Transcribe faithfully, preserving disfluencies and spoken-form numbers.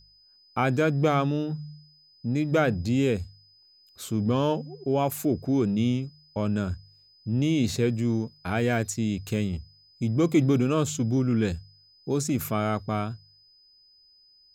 Ajá gbá a mú nígbà díẹ̀ ṣùgbọ́n ó wá fò kúrò ní ọ̀nà ní ìṣẹ́jú àáyá ti ìkẹyìn. Ìgbòkègbodò náà ṣubú lulẹ̀ ó sì farapa.